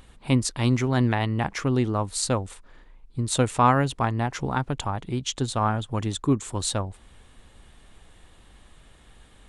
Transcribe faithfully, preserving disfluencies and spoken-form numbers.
Hence angel and man naturally love self, in so far as by natural appetite each desires what is good for self.